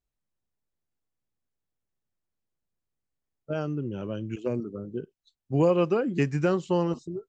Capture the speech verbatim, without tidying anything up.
Beğendim ya, ben güzeldi bence. Bu arada yediden sonrasını